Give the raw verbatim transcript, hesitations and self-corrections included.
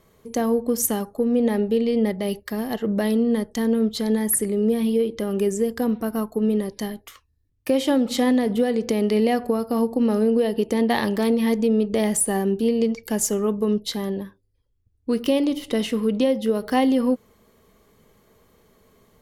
huku saa kumi na mbili na dakika arobaini na tano mchana asilimia hiyo itaongezeka mpaka kumi na tatu. Kesho mchana jua litaendelea kuwaka huku mawingu yakitanda angani hadi mida ya saa mbili kasorobo mchana. Wikendi tutashuhudia jua kali huku